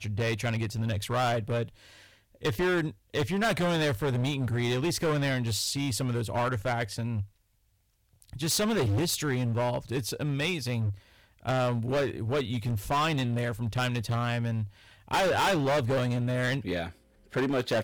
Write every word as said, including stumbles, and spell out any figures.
your day trying to get to the next ride. But if you're if you're not going there for the meet and greet, at least go in there and just see some of those artifacts and just some of the history involved. It's amazing um, what what you can find in there from time to time, and I I love going in there. And yeah, pretty much after